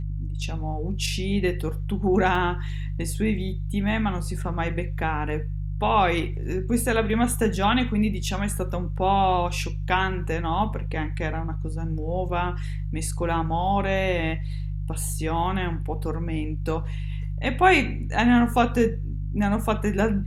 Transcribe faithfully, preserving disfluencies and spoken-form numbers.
diciamo, uccide, tortura le sue vittime, ma non si fa mai beccare. Poi, eh, questa è la prima stagione, quindi diciamo è stata un po' scioccante, no? Perché anche era una cosa nuova, mescola amore, passione, un po' tormento. E poi eh, ne hanno fatte, ne hanno fatte la